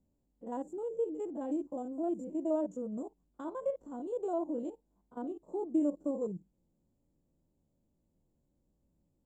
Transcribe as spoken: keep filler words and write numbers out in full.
রাজনৈতিকদের গাড়ির কনভয় যেতে দেওয়ার জন্য আমাদের থামিয়ে দেওয়া হলে আমি খুব বিরক্ত হই।